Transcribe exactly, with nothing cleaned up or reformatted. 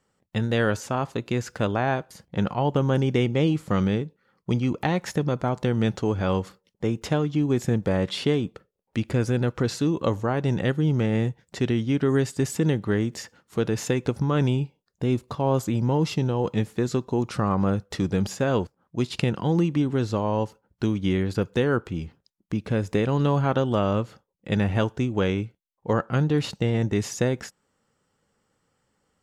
and their esophagus collapsed and all the money they made from it, when you ask them about their mental health, they tell you it's in bad shape. Because in the pursuit of riding every man till their uterus disintegrates for the sake of money, they've caused emotional and physical trauma to themselves, which can only be resolved through years of therapy. Because they don't know how to love in a healthy way or understand this sex